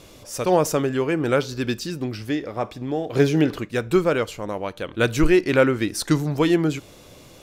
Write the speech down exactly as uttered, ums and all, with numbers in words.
Ça tend à s'améliorer, mais là je dis des bêtises, donc je vais rapidement résumer le truc. Il y a deux valeurs sur un arbre à cam, la durée et la levée. Ce que vous me voyez mesurer